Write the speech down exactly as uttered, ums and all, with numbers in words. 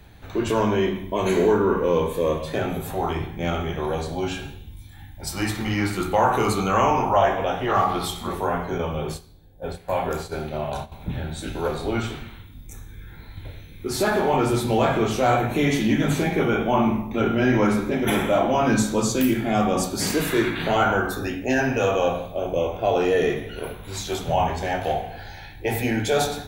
which are on the, on the order of uh, ten to forty nanometer resolution. And so these can be used as barcodes in their own right, but here I'm just referring to them as, as progress in, uh, in super resolution. The second one is this molecular stratification. You can think of it one, there are many ways to think of it. That one is, let's say you have a specific primer to the end of a, of a poly A. This is just one example. If you just